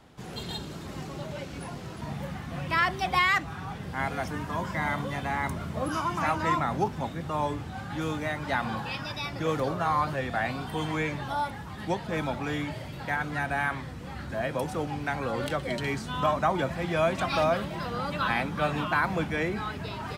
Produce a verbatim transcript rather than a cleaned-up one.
Cam nha Đam. À là sinh tố cam nha Đam. Ủa, sau khi mà quất một cái tô dưa gan dầm chưa đủ no thì bạn Phương Nguyên quất thêm một ly cam nha Đam để bổ sung năng lượng cho kỳ thi đấu vật thế giới sắp tới, hạng cân tám mươi ki lô gam.